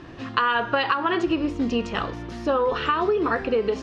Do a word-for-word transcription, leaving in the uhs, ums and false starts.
Uh, but I wanted to give you some details. So how we marketed this